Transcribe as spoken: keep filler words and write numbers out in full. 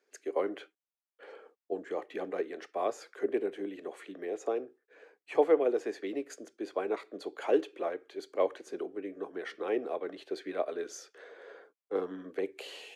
ist geräumt. Und ja, die haben da ihren Spaß. Könnte natürlich noch viel mehr sein. Ich hoffe mal, dass es wenigstens bis Weihnachten so kalt bleibt. Es braucht jetzt nicht unbedingt noch mehr schneien, aber nicht, dass wieder alles ähm, weg